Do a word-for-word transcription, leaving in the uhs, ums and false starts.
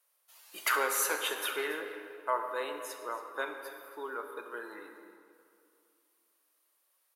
It was such a thrill, our veins were pumped full of adrenaline.